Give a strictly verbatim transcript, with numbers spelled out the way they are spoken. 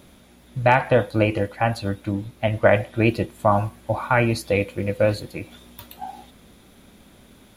Bactev later transferred to and graduated from Ohio State University.